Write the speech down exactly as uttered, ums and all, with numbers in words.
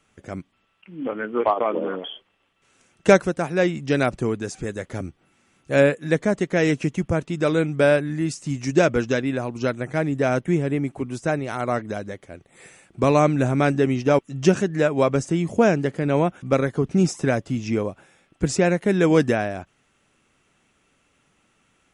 كم کاک فتحلای جەنابتەوە دەست پێ دەکەم. لە کاتێکا یەکێتی و پارتی دەڵێن بە لیستی جودا بەشداری لە هەڵبژاردنەکانی داهاتووی هەرێمی کوردستانی عێراقدا دەکەن، بەڵام لە هەمان دەمیشدا جەخت لە وابەستەی خۆیان دەکەنەوە بە ڕێکەوتنی استراتیژیەوە. پرسیارەکە لەوەدایە